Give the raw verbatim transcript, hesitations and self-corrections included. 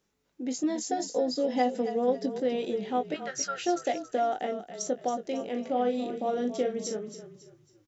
Businesses also have a role to play in helping the social sector and supporting employee volunteerism.